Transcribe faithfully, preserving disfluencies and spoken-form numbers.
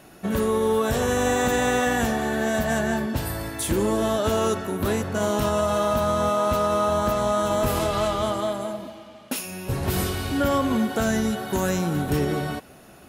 Noel, Chúa ở cùng với ta. Nắm tay quay về